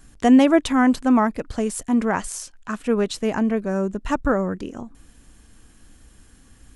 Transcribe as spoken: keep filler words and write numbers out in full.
Then they return to the marketplace and dress, after which they undergo the pepper ordeal.